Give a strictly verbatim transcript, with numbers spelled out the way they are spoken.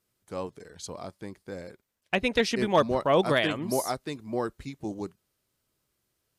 go there. So I think that I think there should be more, more programs. I think more, I think more people would